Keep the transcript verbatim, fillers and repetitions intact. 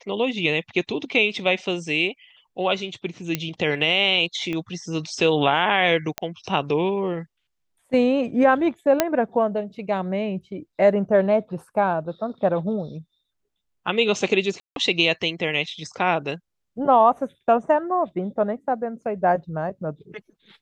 tecnologia, né? Porque tudo que a gente vai fazer, ou a gente precisa de internet, ou precisa do celular, do computador. Sim, e amigo, você lembra quando antigamente era internet de escada, tanto que era ruim? Amiga, você acredita que eu cheguei a ter internet de escada? Nossa, então você é novinho, tô nem sabendo sua idade mais, meu Deus.